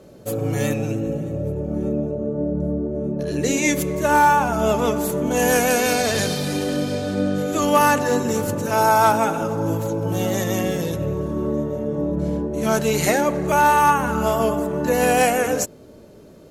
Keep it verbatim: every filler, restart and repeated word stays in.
Men, lifter of men, you are the lifter of men, you are the helper of death.